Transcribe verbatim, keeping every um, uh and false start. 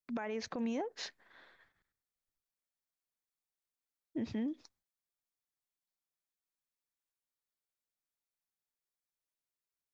varias comidas. Ujú.